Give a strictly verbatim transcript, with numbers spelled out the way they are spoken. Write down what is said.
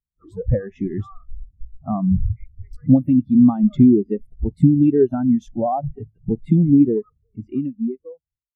the parachuters. Um, one thing to keep in mind, too, is if the platoon leader is on your squad, if the platoon leader is in a vehicle,